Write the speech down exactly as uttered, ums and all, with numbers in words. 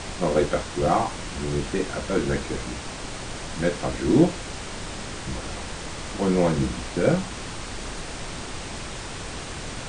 Dans le répertoire, vous mettez à page d'accueil. Mettre à jour. Voilà. Prenons un éditeur.